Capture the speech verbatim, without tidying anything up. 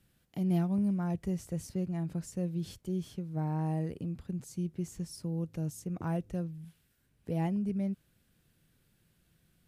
Ernährung im Alter ist deswegen einfach sehr wichtig, weil im Prinzip ist es so, dass im Alter werden die Menschen